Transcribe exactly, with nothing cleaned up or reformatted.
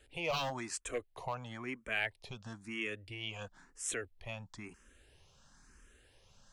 He always took Cornelie back to the Via Dei Serpenti.